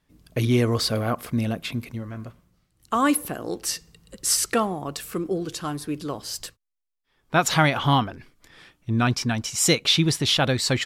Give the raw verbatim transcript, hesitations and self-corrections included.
A year or so out from the election, can you remember? I felt scarred from all the times we'd lost. That's Harriet Harman. In nineteen ninety-six, she was the shadow social